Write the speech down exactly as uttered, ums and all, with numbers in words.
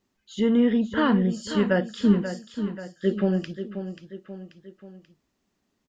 Je ne ris pas, monsieur Watkins, répondit